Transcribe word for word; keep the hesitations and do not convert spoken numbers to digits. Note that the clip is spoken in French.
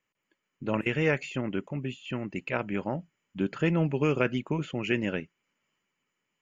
Dans les réactions de combustion des carburants, de très nombreux radicaux sont générés.